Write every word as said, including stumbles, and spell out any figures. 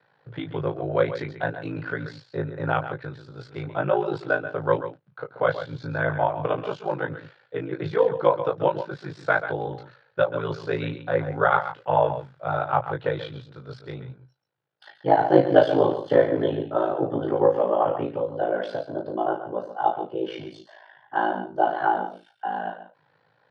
people that were waiting an increase in, in applicants to the scheme. I know there's length of rope questions in there, Martin, but I'm just wondering, is your gut that once this is settled, that we'll see a raft of uh, applications to the scheme? Yeah, I think this will certainly uh, open the door for a lot of people that are sitting at the minute with applications um, that have uh,